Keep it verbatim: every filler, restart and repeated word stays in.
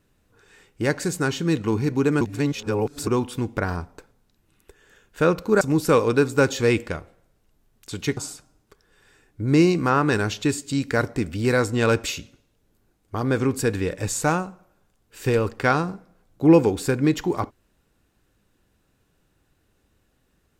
Jak se s našimi dluhy budeme v budoucnu prát? Feldkuras musel odevzdat Švejka. Co čeká? My máme naštěstí karty výrazně lepší. Máme v ruce dvě esa, filka, kulovou sedmičku a